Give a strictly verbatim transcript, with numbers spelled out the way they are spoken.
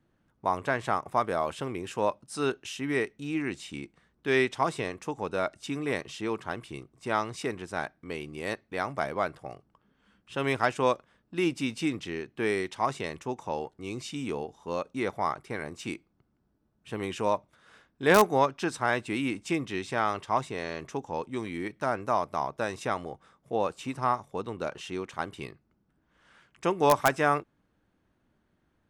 网站上发表声明说，自十月一日起，对朝鲜出口的精炼石油产品将限制在每年两百万桶。声明还说，立即禁止对朝鲜出口凝稀油和液化天然气。声明说，联合国制裁决议禁止向朝鲜出口用于弹道导弹项目或其他活动的石油产品。中国还将